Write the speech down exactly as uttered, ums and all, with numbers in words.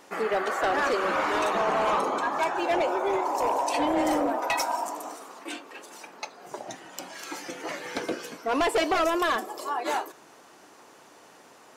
Tiramisau sini. Hati-hati kan? Mama saya bawa mama. Ah ya.